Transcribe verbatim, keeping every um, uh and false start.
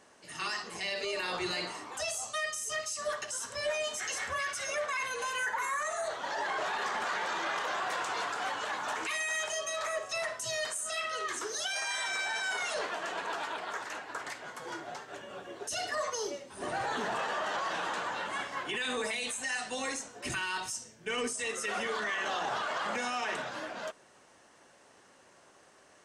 hot and heavy, and I'll be like, this next sexual experience is brought to you by the letter R. And the number thirteen seconds. Yay! Tickle me. You know who hates that voice? Cops. No sense of humor at all. None.